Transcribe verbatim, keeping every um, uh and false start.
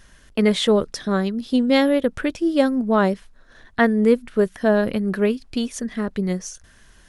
In a short time he married a pretty young wife and lived with her in great peace and happiness.